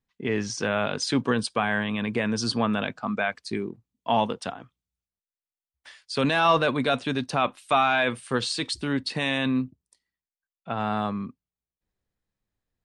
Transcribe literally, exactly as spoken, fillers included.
is uh, super inspiring. And again, this is one that I come back to all the time. So now that we got through the top five for six through ten, um,